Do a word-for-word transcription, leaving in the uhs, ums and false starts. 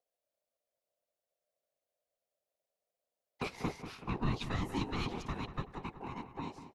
Você pode fazer vários também para poder comer depois.